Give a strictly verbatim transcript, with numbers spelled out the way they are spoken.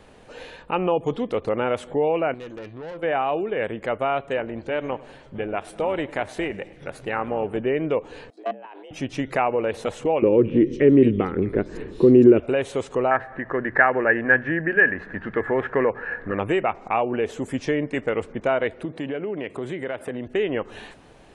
Hanno potuto tornare a scuola nelle nuove aule ricavate all'interno della storica sede. La stiamo vedendo nella C C Cavola e Sassuolo, oggi Emilbanca. Con il plesso scolastico di Cavola inagibile, l'Istituto Foscolo non aveva aule sufficienti per ospitare tutti gli alunni e così, grazie all'impegno